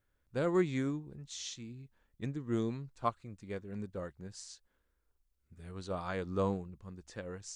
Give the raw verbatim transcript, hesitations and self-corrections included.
There were you and she in the room, talking together in the darkness. There was I alone upon the terrace.